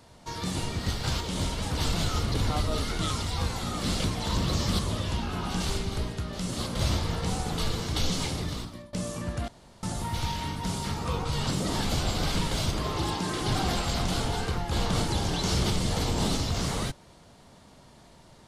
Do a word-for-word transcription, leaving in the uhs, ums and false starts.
To cover the field.